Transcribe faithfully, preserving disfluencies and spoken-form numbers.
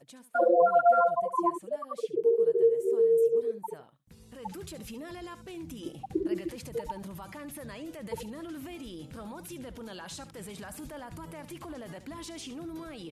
Aceasta nu uita protecția solară și bucură-te de soare în siguranță. Reduceri finale la Penti. Pregătește-te pentru vacanță înainte de finalul verii. Promoții de până la șaptezeci la sută la toate articolele de plajă și nu numai.